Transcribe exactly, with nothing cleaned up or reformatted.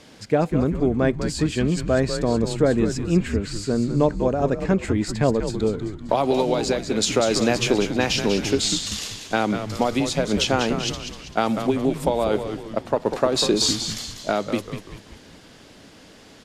The government will make decisions based on Australia's interests and not what other countries tell it to do. I will always act in Australia's natural, national interests. Um, my views haven't changed. Um, we will follow a proper process uh, be